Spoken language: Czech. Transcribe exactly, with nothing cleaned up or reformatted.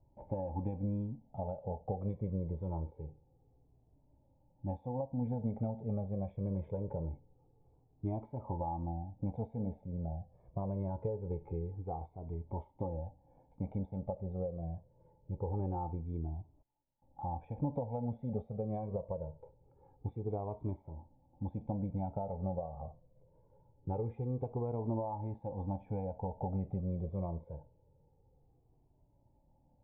v té hudební, ale o kognitivní disonanci. Nesoulad může vzniknout i mezi našimi myšlenkami. Nějak se chováme, něco si myslíme, máme nějaké zvyky, zásady, postoje, s někým sympatizujeme, někoho nenávidíme. A všechno tohle musí do sebe nějak zapadat. Musí to dávat smysl. Musí v tom být nějaká rovnováha. Narušení takové rovnováhy se označuje jako kognitivní disonance.